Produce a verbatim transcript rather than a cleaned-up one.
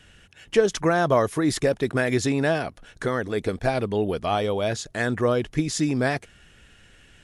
Just grab our free Skeptic Magazine app, currently compatible with iOS, Android, P C, Mac,